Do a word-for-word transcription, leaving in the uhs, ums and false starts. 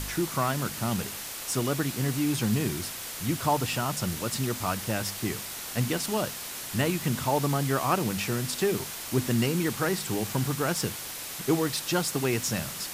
True crime or comedy, celebrity interviews or news, you call the shots on what's in your podcast queue. And guess what? Now you can call them on your auto insurance too with the Name Your Price tool from Progressive. It works just the way it sounds.